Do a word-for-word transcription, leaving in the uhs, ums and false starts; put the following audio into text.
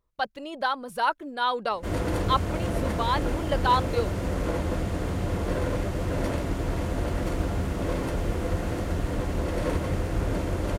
ਪਤਨੀ ਦਾ ਮਜ਼ਾਕ ਨਾ ਉਡਾਓ। ਆਪਣੀ ਜ਼ੁਬਾਨ ਨੂੰ ਲਗਾਮ ਦਿਓ।